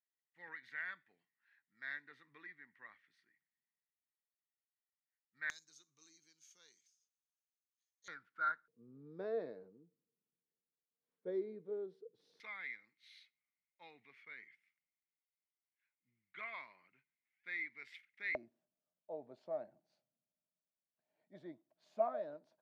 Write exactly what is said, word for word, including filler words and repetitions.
For example, man doesn't believe in prophecy. Man doesn't believe in faith. In fact, man favors science over faith. God favors faith over science. You see, science